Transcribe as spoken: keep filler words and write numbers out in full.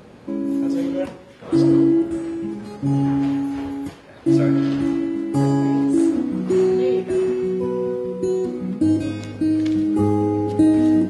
Sorry. There you go.